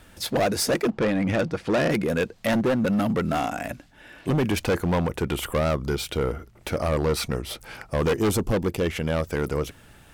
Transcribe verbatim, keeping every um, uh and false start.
That's why the second painting has the flag in it and then the number nine. Let me just take a moment to describe this to, to our listeners. Uh, there is a publication out there that was